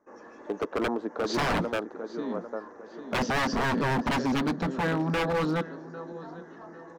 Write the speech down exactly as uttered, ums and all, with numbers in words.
Siento que la música ayuda, sí, la música ayuda sí, bastante. Sí, sí, sí, precisamente fue una voz de...